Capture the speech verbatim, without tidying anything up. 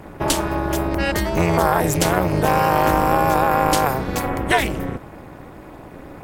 mas não dá.